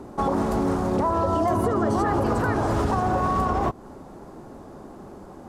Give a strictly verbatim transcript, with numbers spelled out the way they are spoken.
Inazuma Shanti Turtle!